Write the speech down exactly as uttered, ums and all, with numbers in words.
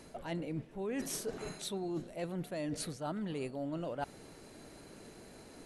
Ein Impuls zu eventuellen Zusammenlegungen oder